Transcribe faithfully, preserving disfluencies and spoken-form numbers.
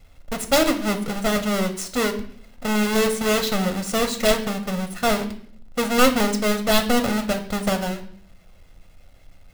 In spite of his exaggerated stoop, and the emaciation that was so striking from his height, his movements were as rapid and abrupt as ever.